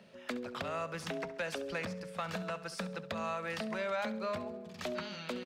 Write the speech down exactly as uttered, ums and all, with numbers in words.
The club isn't the best place to find the lovers, so the bar is where I go. Mm-hmm.